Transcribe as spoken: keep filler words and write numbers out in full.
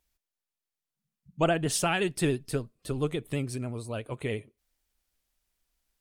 But I decided to to to look at things, and I was like, okay,